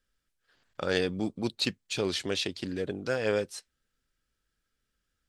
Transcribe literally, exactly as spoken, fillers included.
Hani bu, bu tip çalışma şekillerinde evet.